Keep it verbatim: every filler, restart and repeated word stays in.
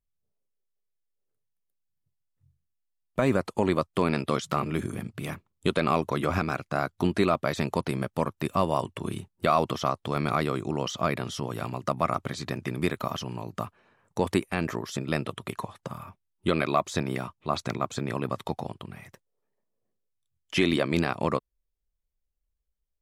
Päivät olivat toinen toistaan lyhyempiä, joten alkoi jo hämärtää, kun tilapäisen kotimme portti avautui ja autosaattuemme ajoi ulos aidan suojaamalta varapresidentin virka-asunnolta kohti Andrewsin lentotukikohtaa, jonne lapseni ja lastenlapseni olivat kokoontuneet. Jill ja minä odottimme.